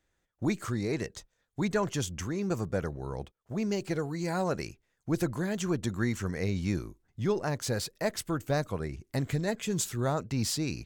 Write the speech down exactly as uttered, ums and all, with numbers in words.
We create it. We don't just dream of a better world, we make it a reality. With a graduate degree from A U, you'll access expert faculty and connections throughout D C